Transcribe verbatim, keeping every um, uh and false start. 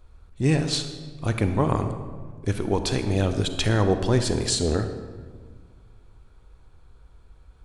Yes, I can run, if it will take me out of this terrible place any sooner.